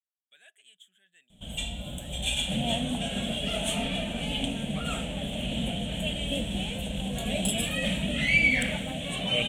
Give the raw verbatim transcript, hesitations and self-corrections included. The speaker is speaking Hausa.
Ba za ka iya cutar da ni.